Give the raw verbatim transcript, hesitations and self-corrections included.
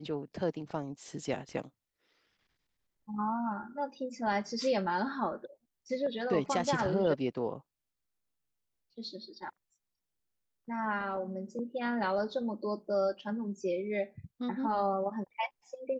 就特定放一次假这样。啊，那听起来其实也蛮好的。其实我觉得我放假特别多，确实是这样。那我们今天聊了这么多的传统节日，嗯、然后我很开心跟